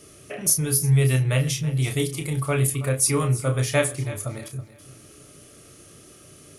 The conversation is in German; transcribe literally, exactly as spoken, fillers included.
Drittens müssen wir den Menschen die richtigen Qualifikationen für Beschäftigung vermitteln.